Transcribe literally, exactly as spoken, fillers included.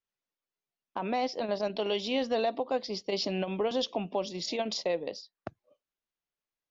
A més, en les antologies de l'època existeixen nombroses composicions seves.